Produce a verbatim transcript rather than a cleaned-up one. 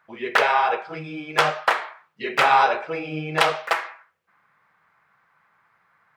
Well, you gotta clean up, you gotta clean up.